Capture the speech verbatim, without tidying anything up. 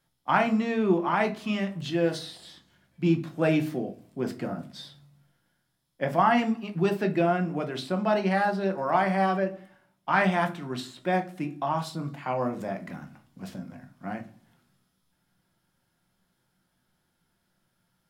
I knew I can't just be playful with guns. If I'm with a gun, whether somebody has it or I have it, I have to respect the awesome power of that gun within there, right?